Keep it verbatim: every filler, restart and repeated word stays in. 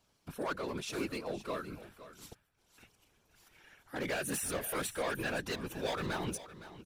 Before I go, let me show you the old garden. Alrighty guys, this is our first garden that I did with watermelons.